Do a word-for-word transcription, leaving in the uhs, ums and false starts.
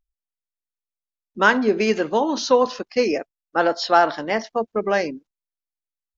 Moandei wie der wol in soad ferkear, mar dat soarge net foar problemen.